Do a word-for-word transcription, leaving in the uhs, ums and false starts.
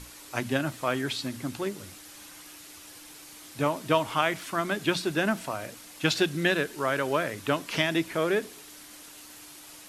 identify your sin completely. Don't, don't hide from it. Just identify it. Just admit it right away. Don't candy coat it.